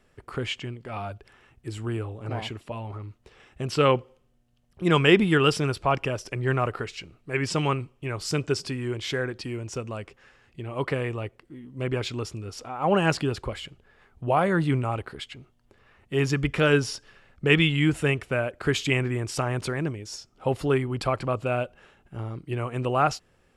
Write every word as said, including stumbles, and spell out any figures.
the Christian God is real and wow. I should follow him. And so, you know, maybe you're listening to this podcast and you're not a Christian. Maybe someone, you know, sent this to you and shared it to you and said like, you know, okay, like maybe I should listen to this. I, I want to ask you this question. Why are you not a Christian? Is it because maybe you think that Christianity and science are enemies? Hopefully we talked about that, um, you know, in the last